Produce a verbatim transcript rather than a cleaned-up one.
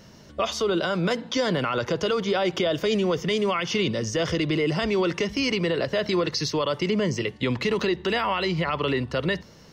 احصل الآن مجانا على كتالوج آيكيا ألفين واثنين وعشرين الزاخر بالإلهام والكثير من الأثاث والإكسسوارات لمنزلك. يمكنك الاطلاع عليه عبر الإنترنت